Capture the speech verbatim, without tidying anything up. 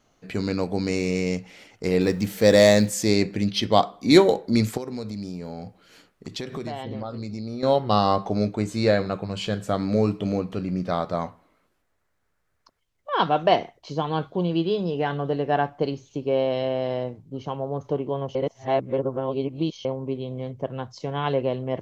più o meno come eh, le differenze principali. Io mi informo di mio e cerco di Bene. informarmi di mio, ma comunque sia è una conoscenza molto molto limitata. Ah, vabbè, ci sono alcuni vitigni che hanno delle caratteristiche, diciamo, molto riconosciute. Per esempio, dove il Birbice è un vitigno internazionale che è il